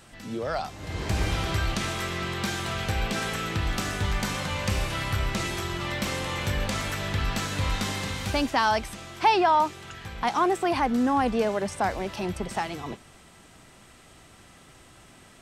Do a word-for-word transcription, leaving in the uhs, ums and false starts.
You are up. Thanks, Alex. Hey, y'all. I honestly had no idea where to start when it came to deciding on the